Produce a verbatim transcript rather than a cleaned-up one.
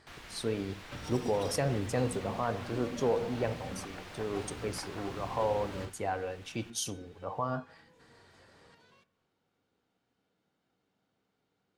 所以如果像你这样子的话，你就是做一样东西，就准备食物，然后你的家人去煮的话，